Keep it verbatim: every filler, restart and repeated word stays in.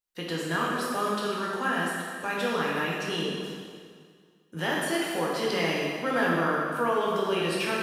if it does not respond to the request by July nineteenth. That's it for today. Remember, for all of the latest truck